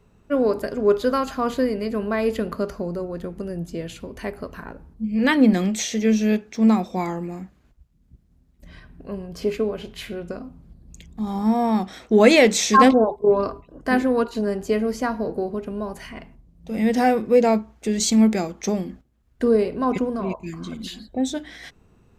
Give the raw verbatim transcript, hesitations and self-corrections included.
是我在我知道超市里那种卖一整颗头的，我就不能接受，太可怕了。嗯，那你能吃就是猪脑花吗？嗯，其实我是吃的。哦，我也吃，下但火锅，但是我只能接受下火锅或者冒菜。对，因为它味道就是腥味儿比较重，对，冒猪脑可以干净吃。但是